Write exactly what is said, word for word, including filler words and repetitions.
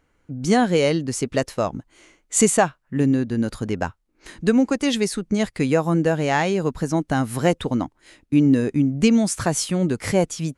bien réel de ces plateformes. C'est ça, le nœud de notre débat. De mon côté, je vais soutenir que Your Under A I représente un vrai tournant, une, une démonstration de créativité